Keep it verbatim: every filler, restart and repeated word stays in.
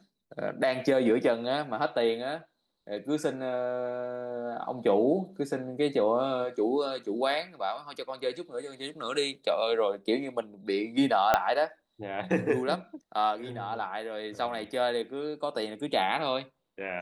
đang chơi giữa chừng á mà hết tiền á, cứ xin uh, ông chủ, cứ xin cái chỗ chủ chủ quán bảo thôi cho con chơi chút nữa, cho con chơi chút nữa đi. Trời ơi, rồi kiểu như mình bị ghi nợ lại đó. Yeah. Vui lắm. À, ghi nợ lại rồi sau này chơi thì cứ có tiền thì cứ trả thôi. Yeah.